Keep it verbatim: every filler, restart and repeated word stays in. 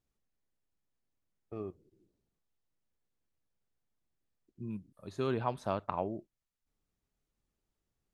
Ừ. Ừ. Hồi xưa thì không sợ tậu.